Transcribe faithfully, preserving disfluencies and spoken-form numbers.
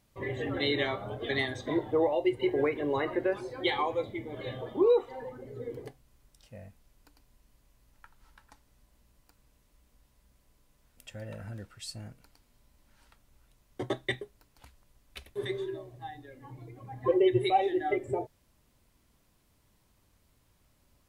made up banana skull. There were all these people waiting in line for this? Yeah, all those people over there. Woo! Okay. Try it at one hundred percent. Fictional kind of. When they decided to take something.